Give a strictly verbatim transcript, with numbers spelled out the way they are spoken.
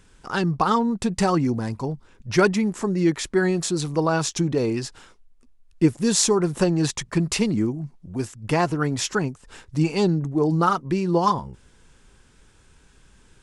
I'm bound to tell you, Mankell, judging from the experiences of the last two days, if this sort of thing is to continue, with gathering strength, the end will not be long.